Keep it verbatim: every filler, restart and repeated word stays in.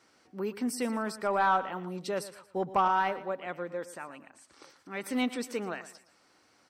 We consumers go out and we just will buy whatever they're selling us. All right, it's an interesting list.